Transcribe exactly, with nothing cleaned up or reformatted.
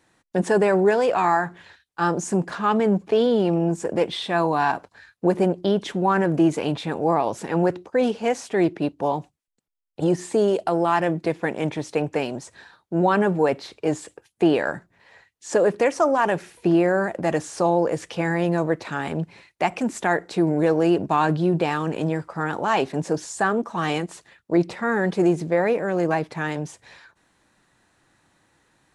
And so there really are um, some common themes that show up within each one of these ancient worlds. And with prehistory people, you see a lot of different interesting themes, one of which is fear. So if there's a lot of fear that a soul is carrying over time, that can start to really bog you down in your current life. And so some clients return to these very early lifetimes